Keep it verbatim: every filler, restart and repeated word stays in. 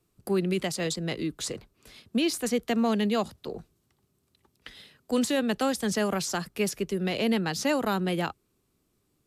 kuin mitä söisimme yksin. Mistä sitten moinen johtuu? Kun syömme toisten seurassa, keskitymme enemmän seuraamme ja